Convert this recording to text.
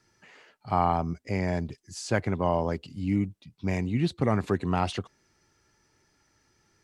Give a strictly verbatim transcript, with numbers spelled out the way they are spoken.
Um, and second of all, like you, man, you just put on a freaking master